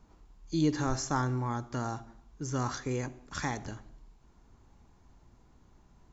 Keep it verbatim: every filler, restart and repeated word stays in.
伊特萨摩尔的热黑海的